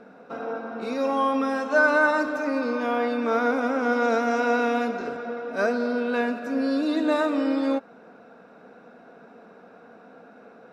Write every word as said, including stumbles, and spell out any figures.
إرم ذات العماد التي لم